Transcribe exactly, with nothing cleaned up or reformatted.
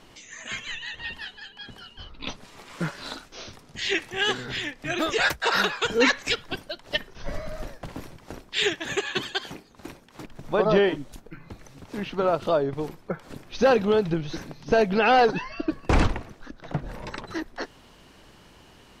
وجهي وش بلا خايف هو ايش سارق من عندهم؟ سارق نعال